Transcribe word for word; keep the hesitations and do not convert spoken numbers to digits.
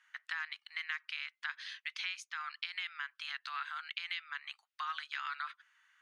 Tää, ne näkee, että nyt heistä on enemmän tietoa, he on enemmän niin kuin paljaana